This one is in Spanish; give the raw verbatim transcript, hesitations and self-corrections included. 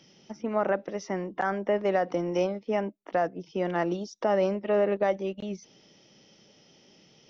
Máximo representante de la tendencia tradicionalista dentro del galleguismo.